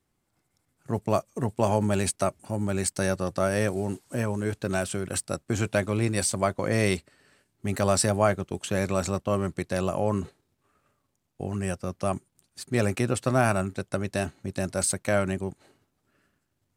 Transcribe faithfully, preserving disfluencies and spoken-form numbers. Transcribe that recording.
rupla, ruplahommelista hommelista ja tota E U:n, E U:n yhtenäisyydestä, että pysytäänkö linjassa vaiko ei, minkälaisia vaikutuksia erilaisilla toimenpiteillä on. on ja tota, siis mielenkiintoista nähdä nyt, että miten, miten tässä käy. Niin kuin